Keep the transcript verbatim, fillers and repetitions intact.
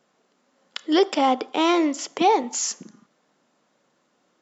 Look at Aunt's pants!